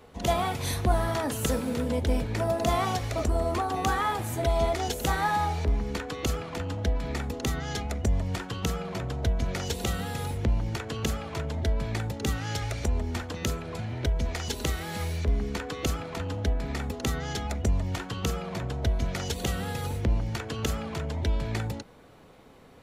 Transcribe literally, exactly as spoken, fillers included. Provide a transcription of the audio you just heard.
忘れてくれ僕も忘れるさ